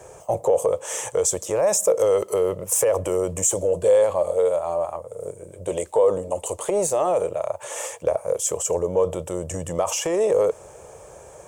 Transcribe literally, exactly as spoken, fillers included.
encore euh, ce qui reste, euh, euh, faire de, du secondaire euh, à, à, de l'école une entreprise, hein, la, la, sur, sur le mode de, du, du marché. Euh,